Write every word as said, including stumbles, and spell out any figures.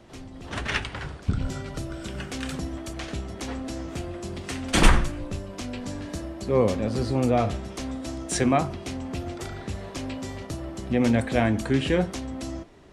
So, das ist unser Zimmer. Hier haben wir eine kleine Küche.